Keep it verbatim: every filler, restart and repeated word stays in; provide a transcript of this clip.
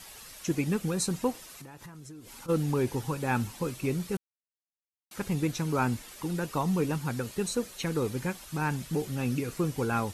Chủ tịch nước Nguyễn Xuân Phúc đã tham dự hơn mười cuộc hội đàm, hội kiến tiếp. Các thành viên trong đoàn cũng đã có mười lăm hoạt động tiếp xúc, trao đổi với các ban, bộ ngành địa phương của Lào